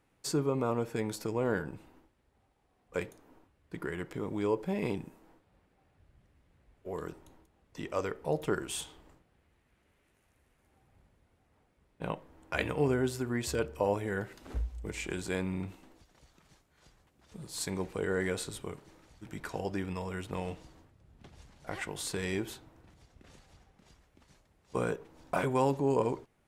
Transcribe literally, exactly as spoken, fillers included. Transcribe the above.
massive amount of things to learn, like the Greater Wheel of Pain, or the other altars. Now, I know there's the reset all here, which is in single player, I guess is what would be called, even though there's no actual saves. But I will go out